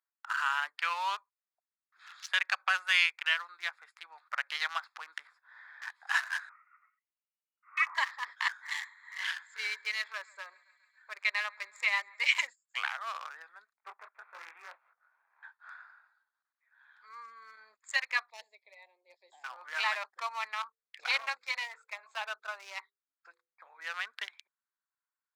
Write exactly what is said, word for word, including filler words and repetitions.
Ajá, yo ser capaz de crear un día festivo para que haya más puentes. Sí, tienes razón, porque no lo pensé antes. Claro, obviamente, ¿tú qué preferirías? Mm, ser capaz de crear un día Ah, festivo, claro, obviamente, ¿cómo no? ¿Quién claro, no quiere descansar otro día? pues, obviamente.